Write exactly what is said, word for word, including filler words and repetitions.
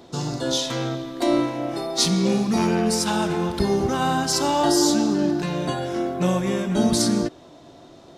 신문을 사러 돌아섰을 때 너의 모습